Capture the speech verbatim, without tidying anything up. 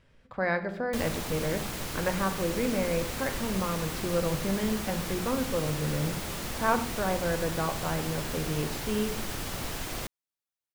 choreographer and educator. I'm a happily remarried, part-time mom of two little humans and three bonus little humans, proud survivor of adult diagnosed A D H D,